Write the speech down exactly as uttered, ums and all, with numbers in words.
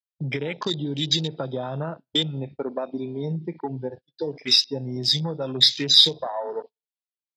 Greco di origine pagana, venne probabilmente convertito al cristianesimo dallo stesso Paolo.